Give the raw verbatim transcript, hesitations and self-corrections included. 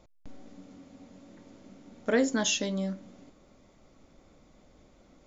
произношение